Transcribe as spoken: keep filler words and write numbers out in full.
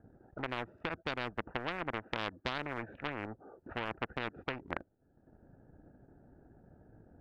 and then I'll set that as the parameter for our binary stream for our prepared statement.